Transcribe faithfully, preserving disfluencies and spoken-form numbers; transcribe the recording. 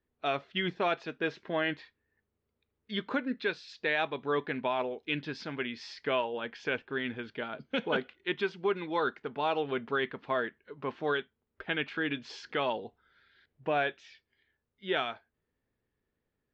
a few thoughts at this point. You couldn't just stab a broken bottle into somebody's skull like Seth Green has got. Like, it just wouldn't work. The bottle would break apart before it penetrated skull. But, yeah.